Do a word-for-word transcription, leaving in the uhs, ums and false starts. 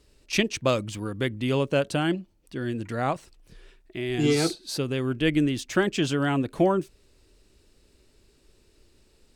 chinch bugs were a big deal at that time during the drought. And yep. so they were digging these trenches around the corn